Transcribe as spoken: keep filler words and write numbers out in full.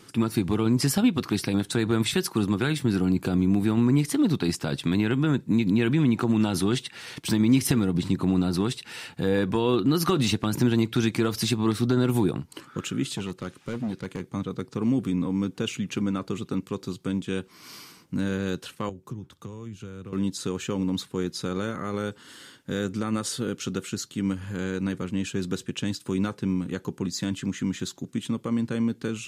Łatwiej, bo rolnicy sami podkreślają. Wczoraj byłem w Świecku, rozmawialiśmy z rolnikami. Mówią, my nie chcemy tutaj stać. My nie robimy, nie, nie robimy nikomu na złość. Przynajmniej nie chcemy robić nikomu na złość, bo no, zgodzi się pan z tym, że niektórzy kierowcy się po prostu denerwują. Oczywiście, że tak. Pewnie, tak jak pan redaktor mówi. No, my też liczymy na to, że ten proces będzie trwał krótko i że rolnicy osiągną swoje cele, ale dla nas przede wszystkim najważniejsze jest bezpieczeństwo i na tym jako policjanci musimy się skupić. No pamiętajmy też,